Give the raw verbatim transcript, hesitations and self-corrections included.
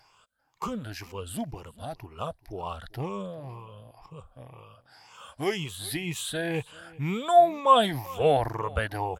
Când își văzu bărbatul la poartă, îi zise: "Nu mai vorbe de o